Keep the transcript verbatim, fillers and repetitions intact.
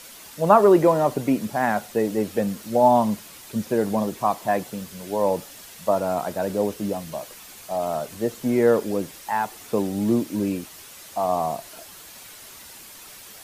well, not really going off the beaten path. They, they've been long considered one of the top tag teams in the world, but uh, I got to go with the Young Bucks. Uh, this year was absolutely uh,